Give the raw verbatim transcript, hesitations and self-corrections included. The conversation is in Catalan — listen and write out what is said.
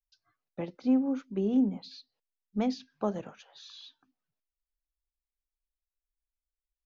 Per tribus veïnes més poderoses.